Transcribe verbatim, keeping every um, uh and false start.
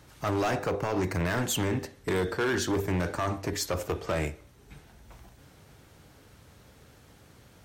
Unlike a public announcement, it occurs within the context of the play.